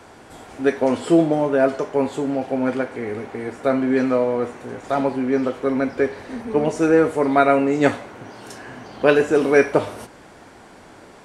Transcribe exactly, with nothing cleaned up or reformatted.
de consumo, de alto consumo, como es la que, la que están viviendo, este, estamos viviendo actualmente, uh-huh. ¿Cómo se debe formar a un niño? ¿Cuál es el reto?